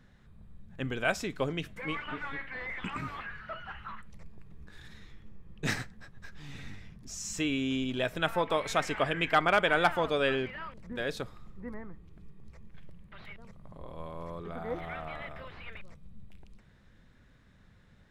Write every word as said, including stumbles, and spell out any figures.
En verdad, si coges mi... mi, mi... Si le hace una foto... O sea, si coges mi cámara, verás la foto del... De eso. Dime, M. Hola.